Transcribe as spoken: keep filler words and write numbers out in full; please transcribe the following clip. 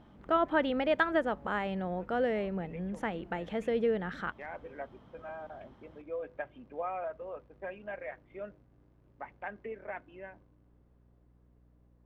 ก็พอดีไม่ได้ตั้งใจจะไปเนอะก็เลยเหมือนใส่ไปแค่เสื้อยืดนะคะ Ya, pero la persona, entiendo yo, está situada, todo. Entonces hay una reacción bastante rápida